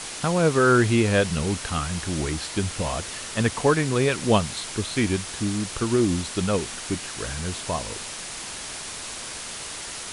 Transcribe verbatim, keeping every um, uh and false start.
However, he had no time to waste in thought, and accordingly at once proceeded to peruse the note, which ran as follows.